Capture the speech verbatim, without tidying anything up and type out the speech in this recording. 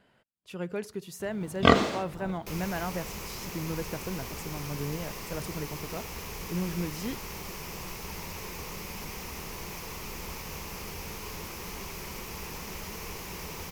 tu récoltes ce que tu sèmes, mais ça, je le crois vraiment. Et même à l'inverse, si tu es une mauvaise personne, bah forcément, à un moment donné, ça va se retourner contre toi. Et donc, je me dis...